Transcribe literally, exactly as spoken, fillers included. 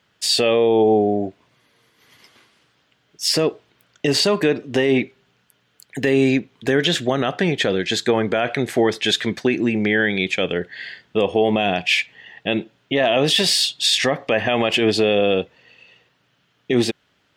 so, so it's so good. They, they, they're just one-upping each other, just going back and forth, just completely mirroring each other the whole match. And yeah, I was just struck by how much it was a, it was